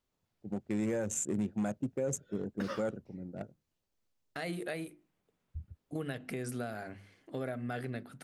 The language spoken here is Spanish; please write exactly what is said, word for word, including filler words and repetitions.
como que digas enigmáticas que, que me puedas recomendar. Hay, hay una que es la obra magna